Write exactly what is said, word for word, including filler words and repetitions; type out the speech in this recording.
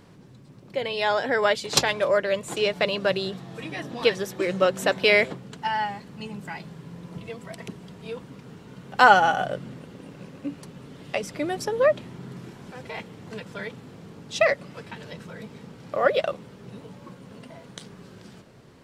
Gonna yell at her while she's trying to order and see if anybody what do you guys want? Gives us weird looks up here. Uh, medium fry. Medium fry. You? Uh, ice cream of some sort? Okay. A McFlurry? Sure. What kind of McFlurry? Oreo.